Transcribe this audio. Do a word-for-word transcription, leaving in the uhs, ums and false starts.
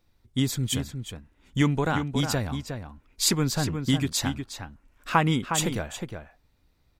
이승준, 이승준 윤보라, 윤보라 이자영, 이자영 시분산, 시분산 이규창, 이규창 한이, 한이 최결. 최결.